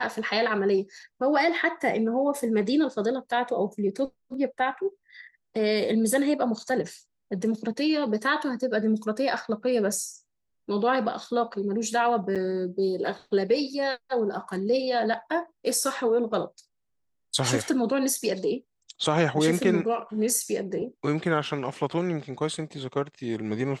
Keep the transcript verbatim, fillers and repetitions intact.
في الحياة العملية. فهو قال حتى إن هو في المدينة الفاضلة بتاعته أو في اليوتوبيا بتاعته آه، الميزان هيبقى مختلف. الديمقراطية بتاعته هتبقى ديمقراطية أخلاقية بس، الموضوع يبقى أخلاقي ملوش دعوة ب- بالأغلبية والأقلية، لأ، إيه الصح وإيه الغلط. شفت صحيح الموضوع نسبي قد إيه؟ صحيح. شوف ويمكن الموضوع نسبي قد إيه. ويمكن عشان أفلاطون، يمكن كويس أنت ذكرتي المدينة